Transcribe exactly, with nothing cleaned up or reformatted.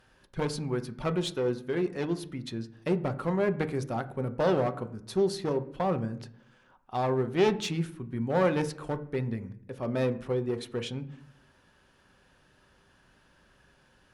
person were to publish those very able speeches made by Comrade Bickersdyke when a bulwark of the Tulse Hill Parliament, our revered chief would be more or less court-bending, if I may employ the expression,